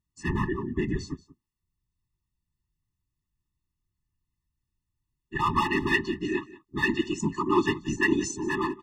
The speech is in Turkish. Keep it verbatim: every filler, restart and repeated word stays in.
Senaryom belirsiz. Ya bari bence bize, bence kesin kabul olacak, bizden iyisiniz hemen.